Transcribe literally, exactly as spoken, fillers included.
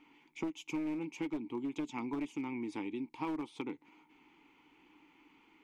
숄츠 총리는 최근 독일제 장거리 순항 미사일인 타우러스를